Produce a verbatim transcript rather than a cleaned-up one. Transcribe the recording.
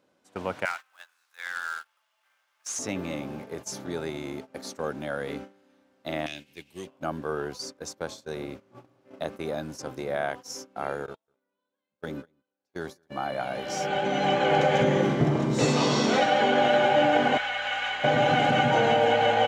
to look at. When they're singing, it's really extraordinary. And the group numbers, especially at the ends of the acts, are bring tears to my eyes.